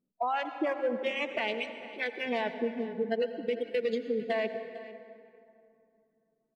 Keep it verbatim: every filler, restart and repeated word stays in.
और क्या बोलते हैं, टाइमिंग क्या क्या है आपके फोन की, मतलब सुबह कितने बजे खुलता है?